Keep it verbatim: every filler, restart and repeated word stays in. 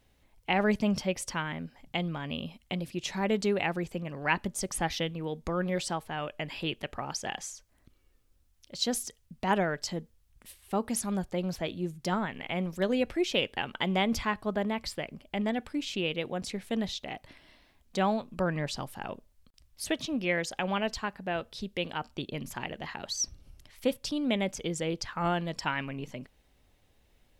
Everything takes time and money, and if you try to do everything in rapid succession, you will burn yourself out and hate the process. It's just better to focus on the things that you've done and really appreciate them, and then tackle the next thing, and then appreciate it once you're finished it. Don't burn yourself out. Switching gears, I want to talk about keeping up the inside of the house. fifteen minutes is a ton of time when you think.